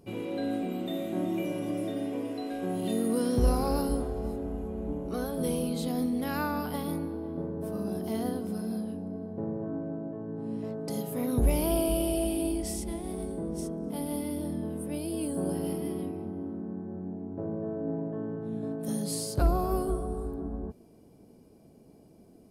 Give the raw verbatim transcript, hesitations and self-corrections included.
You will love Malaysia now and forever. Different races everywhere. The soul